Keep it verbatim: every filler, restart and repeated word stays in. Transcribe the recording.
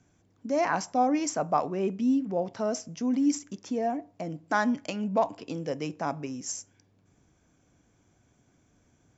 there are stories about Wiebe Wolters, Jules Itier and Tan Eng Bock in the database